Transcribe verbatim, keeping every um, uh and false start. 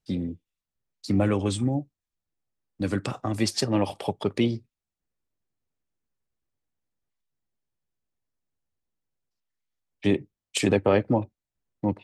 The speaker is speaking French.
qui, qui malheureusement ne veulent pas investir dans leur propre pays. Tu es, tu es d'accord avec moi? Donc,